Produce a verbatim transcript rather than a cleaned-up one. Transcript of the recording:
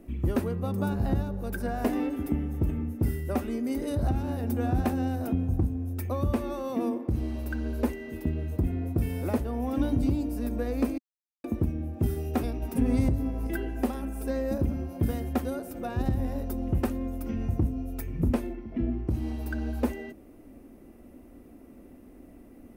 You whip up my appetite. Don't leave me here high and dry. Oh, well, I don't wanna jinx it, babe. And twist myself at the spine.